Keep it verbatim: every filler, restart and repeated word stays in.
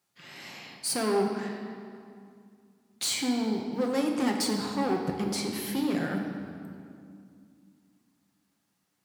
So to relate that to hope and to fear,